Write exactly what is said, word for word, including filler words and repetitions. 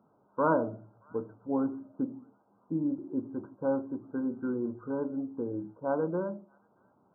France was forced to cede its extensive territory in present-day Canada